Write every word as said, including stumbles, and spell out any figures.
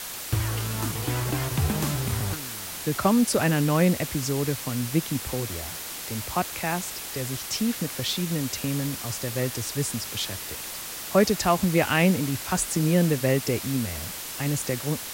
Willkommen zu einer neuen Episode von Wikipedia, dem Podcast, der sich tief mit verschiedenen Themen aus der Welt des Wissens beschäftigt. Heute tauchen wir ein in die faszinierende Welt der E-Mail, eines der Grund-